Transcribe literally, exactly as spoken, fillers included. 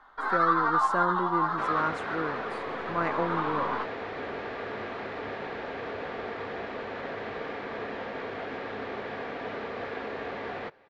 Failure resounded in his last words, my own world.